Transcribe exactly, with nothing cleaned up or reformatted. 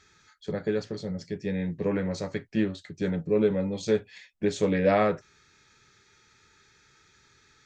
son aquellas personas que tienen problemas afectivos, que tienen problemas, no sé, de soledad,